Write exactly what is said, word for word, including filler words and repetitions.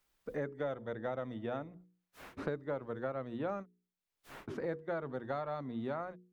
Edgar Vergara Millán, Edgar Vergara Millán, Edgar Vergara Millán.